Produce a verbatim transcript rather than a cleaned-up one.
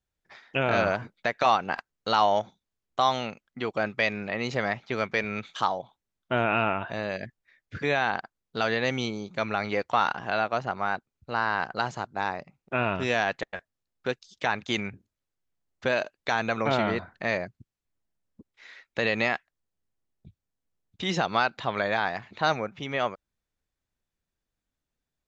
เอเอออแต่ก่อนอ่ะเราต้องอยู่กันเป็นไอ้นี่ใช่ไหมอยู่กันเป็นเผ่าอ่าอ่าเออเพื่อเราจะได้มีกำลังเยอะกว่าแล้วเราก็สามารถล่าล่าสัตว์ได้อ่เพื่อาจะเพื่อการกินเพื่อการดำรงอ่ชีวิตเออาแต่เดี๋ยวเนี้ยพี่สามารถทำอะไรได้อะถ้าสมมติพี่ไม่ออก